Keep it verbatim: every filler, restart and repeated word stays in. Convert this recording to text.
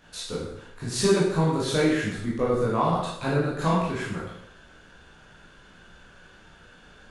Consider conversation to be both an art and an accomplishment.